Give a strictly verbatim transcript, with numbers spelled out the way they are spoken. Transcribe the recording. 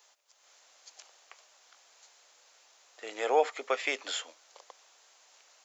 тренировки по фитнесу